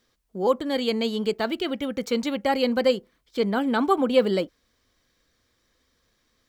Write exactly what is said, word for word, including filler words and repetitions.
ஓட்டுநர் என்னை இங்கே தவிக்க விட்டுவிட்டுச் சென்றுவிட்டார் என்பதை என்னால் நம்ப முடியவில்லை!